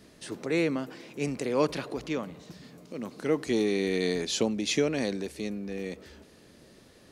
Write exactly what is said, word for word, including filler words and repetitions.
Suprema, entre otras cuestiones. Bueno, creo que son visiones, él defiende